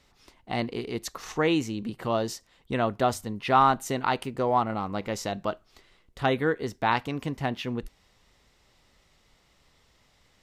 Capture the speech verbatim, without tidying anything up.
And it's crazy because, you know, Dustin Johnson, I could go on and on, like I said, but Tiger is back in contention with